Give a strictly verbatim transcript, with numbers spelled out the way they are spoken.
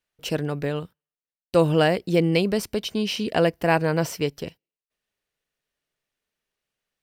Černobyl. Tohle je nejbezpečnější elektrárna na světě.